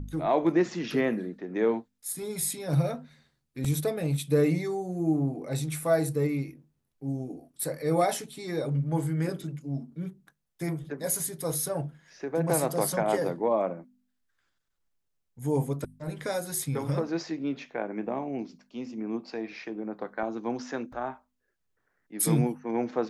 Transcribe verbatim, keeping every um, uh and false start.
Algo desse gênero, entendeu? Sim, sim, aham. Justamente. Daí o, a gente faz daí o, eu acho que o movimento, o, um- tem Você essa situação, você vai tem uma estar na tua situação que casa é, agora? vou, vou estar em casa, sim, Então, vou aham. fazer o seguinte, cara, me dá uns quinze minutos aí, chegando na tua casa, vamos sentar e vamos, Sim. vamos fazer